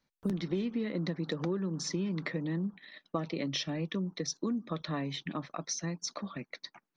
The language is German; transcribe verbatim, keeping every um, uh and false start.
Und wie wir in der Wiederholung sehen können, war die Entscheidung des Unparteiischen auf Abseits korrekt.